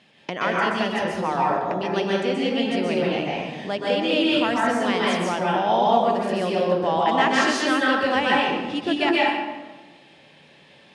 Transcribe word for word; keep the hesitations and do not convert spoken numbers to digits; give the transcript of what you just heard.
And our defense was horrible. I mean, like, they didn't even do anything. Like, they made Carson Wentz run all over the field with the ball, and that's just not good play. He could get